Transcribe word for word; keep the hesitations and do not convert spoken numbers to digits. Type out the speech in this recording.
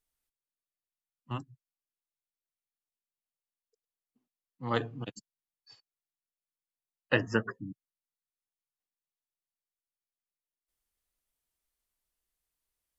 Mmh. Ouais, ouais, exactement.